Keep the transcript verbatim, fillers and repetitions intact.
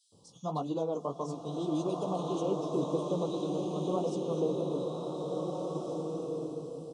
నా మంజుల గారి పర్ఫార్మెన్స్ ఉంది. హీరో అయితే మనకి రైట్ పెద్ద మనకి మంచి మన సినిమాలో అయితే